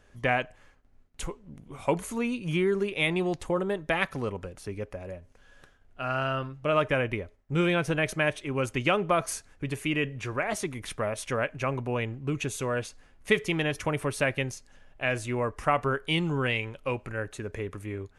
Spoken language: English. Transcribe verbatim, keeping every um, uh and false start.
that to- hopefully yearly annual tournament back a little bit, so you get that in. Um, but I like that idea. Moving on to the next match, it was the Young Bucks who defeated Jurassic Express, Jungle Boy and Luchasaurus, fifteen minutes, twenty-four seconds, as your proper in-ring opener to the pay-per-view.